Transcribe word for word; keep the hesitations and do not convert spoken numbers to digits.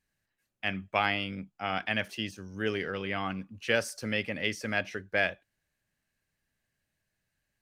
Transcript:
and buying uh, N F Ts really early on just to make an asymmetric bet.